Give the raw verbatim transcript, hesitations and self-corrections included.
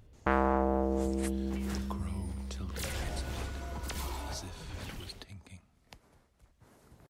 The crow tilted its head as if it was thinking.